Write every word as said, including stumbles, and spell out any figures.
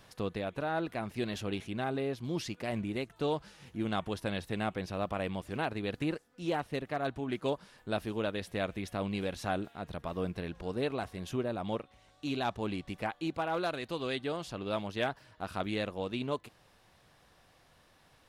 Texto teatral, canciones originales, música en directo y una puesta en escena pensada para emocionar, divertir y acercar al público la figura de este artista universal atrapado entre el poder, la censura, el amor y la política. Y para hablar de todo ello, saludamos ya a Javier Godino, que